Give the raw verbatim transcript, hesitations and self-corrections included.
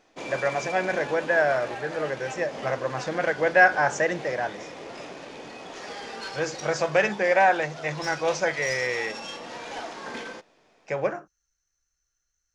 La programación a mí me recuerda, volviendo a lo que te decía, la programación me recuerda a hacer integrales. Entonces, resolver integrales es una cosa que, que bueno,